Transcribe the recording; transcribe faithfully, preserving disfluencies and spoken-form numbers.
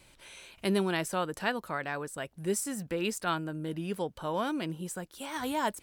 And then when I saw the title card, I was like, this is based on the medieval poem? And he's like, yeah, yeah, it's